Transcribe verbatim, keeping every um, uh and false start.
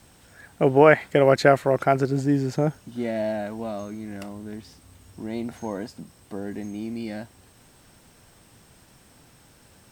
Oh boy, gotta watch out for all kinds of diseases, huh? Yeah, well, you know, there's rainforest bird anemia.